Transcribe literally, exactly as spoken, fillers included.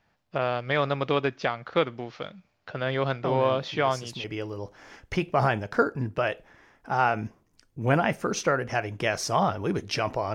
呃没有那么多的讲课的部分，可能有很多需要你去。Maybe a little peek behind the curtain, but um, when I first started having guests on, we would jump on